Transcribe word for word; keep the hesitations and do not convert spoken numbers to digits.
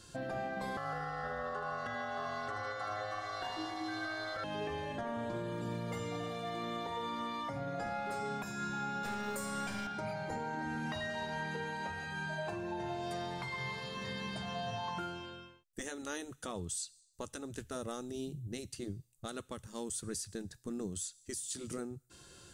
We have nine cows. Pathanamthitta Rani native, Alapata house resident Punnus, his children